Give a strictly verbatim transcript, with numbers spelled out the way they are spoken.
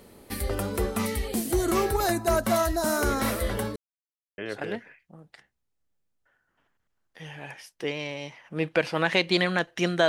¿Sale? Okay. Este, mi personaje tiene una tienda